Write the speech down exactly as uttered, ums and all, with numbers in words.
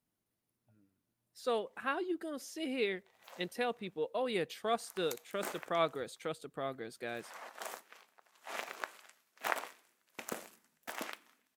So how you gonna sit here and tell people, oh yeah, trust the trust the progress, trust the progress, guys.